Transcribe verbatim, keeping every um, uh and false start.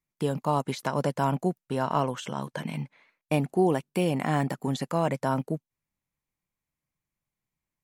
Keittiön kaapista otetaan kuppia aluslautanen. En kuule teen ääntä, kun se kaadetaan kuppia.